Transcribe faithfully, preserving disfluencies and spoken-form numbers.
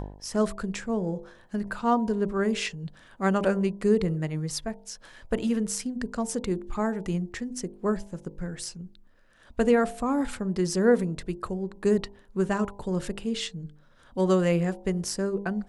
Self-control and calm deliberation are not only good in many respects, but even seem to constitute part of the intrinsic worth of the person. But they are far from deserving to be called good without qualification, although they have been so un-